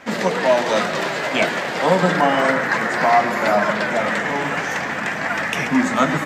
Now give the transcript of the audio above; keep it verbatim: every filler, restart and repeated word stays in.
Football legend. Yeah. Urban Meyer, it's Bobby Bell. We've got a coach who's undefeated.